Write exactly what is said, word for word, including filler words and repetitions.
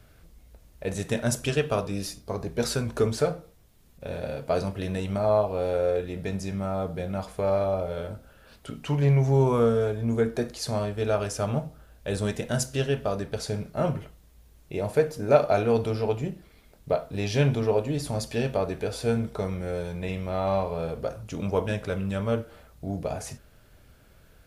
elles étaient inspirées par des, par des personnes comme ça. Euh, par exemple, les Neymar, euh, les Benzema, Ben Arfa, euh, tous tous les nouveaux, euh, les nouvelles têtes qui sont arrivées là récemment, elles ont été inspirées par des personnes humbles. Et en fait, là, à l'heure d'aujourd'hui, bah, les jeunes d'aujourd'hui, ils sont inspirés par des personnes comme euh, Neymar. Euh, bah, du- on voit bien que Lamine Yamal, où bah, c'est